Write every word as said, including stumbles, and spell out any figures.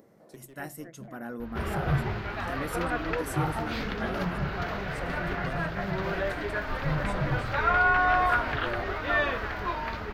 estás hecho para algo más, ¿sabes? Tal vez simplemente si eres una computadora.